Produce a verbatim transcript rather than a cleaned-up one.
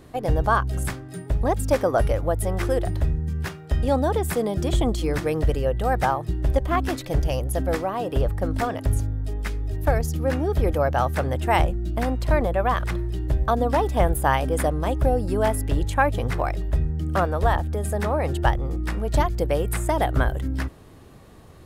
right in the box. Let's take a look at what's included. You'll notice in addition to your Ring Video doorbell, the package contains a variety of components. First, remove your doorbell from the tray and turn it around. On the right-hand side is a micro U S B charging port. On the left is an orange button, which activates setup mode.